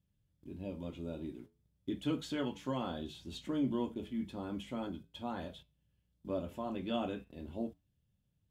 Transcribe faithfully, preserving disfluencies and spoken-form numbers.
Didn't have much of that either. It took several tries. The string broke a few times trying to tie it, but I finally got it and hoped